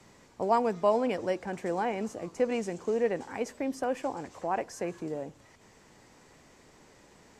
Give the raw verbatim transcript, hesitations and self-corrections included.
Along with bowling at Lake Country Lanes, activities included an ice cream social and aquatic safety day.